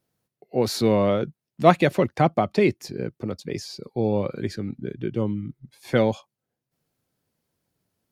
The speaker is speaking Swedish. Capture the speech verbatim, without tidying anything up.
och så verkar folk tappa aptit på något vis. Och liksom de får